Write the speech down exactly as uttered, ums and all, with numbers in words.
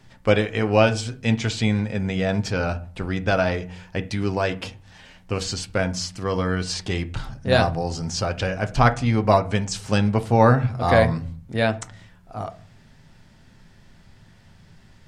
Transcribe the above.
But it, it was interesting in the end to to read that. I, I do like those suspense thrillers, escape yeah. novels and such. I, I've talked to you about Vince Flynn before. Okay. Um, yeah. Uh,